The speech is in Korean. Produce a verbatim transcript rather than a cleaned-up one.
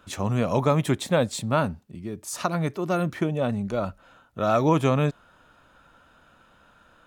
전후에 어감이 좋지는 않지만 이게 사랑의 또 다른 표현이 아닌가라고 저는